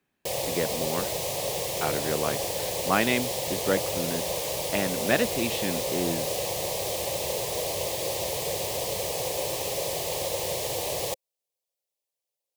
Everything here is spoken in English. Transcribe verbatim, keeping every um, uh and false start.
to get more out of your life. My name is Greg Clunis, and meditation is